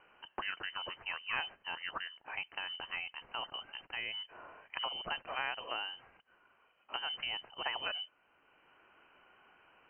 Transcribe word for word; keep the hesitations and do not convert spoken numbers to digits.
Kabupaten Kabupaten